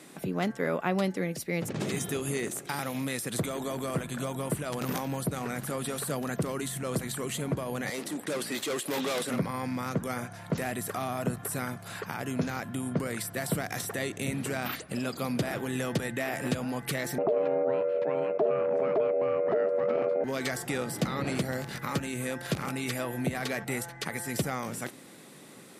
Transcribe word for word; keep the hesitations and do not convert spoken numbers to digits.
he went through. I went through an experience. It still hits. I don't miss. I just go, go, go like a go, go flow. And I'm almost known. And I told you so when I throw these flows like it's Rochambeau. And I ain't too close. It's Joe Smoke goes. And I'm on my grind. That is all the time. I do not do breaks. That's right. I stay in dry. And look, I'm back with a little bit of that. And a little more cash. And boy got skills. I don't need her. I don't need him. I don't need help with me. I got this. I can sing songs. I